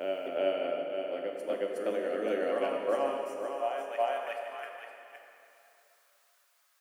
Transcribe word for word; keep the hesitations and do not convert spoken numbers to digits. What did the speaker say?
Uh, uh, like I was, like I was telling you earlier, I'm from the Bronx.